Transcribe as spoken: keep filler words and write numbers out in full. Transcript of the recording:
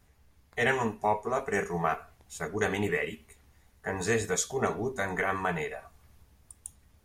Eren un poble preromà, segurament ibèric, que ens és desconegut en gran manera.